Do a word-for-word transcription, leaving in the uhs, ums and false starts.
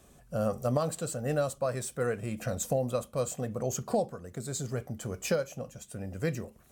uh, amongst us and in us by his Spirit. He transforms us personally, but also corporately, because this is written to a church, not just to an individual.